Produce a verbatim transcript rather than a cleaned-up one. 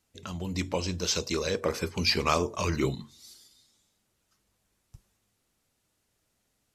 amb un dipòsit d'acetilè per fer funcionar el llum.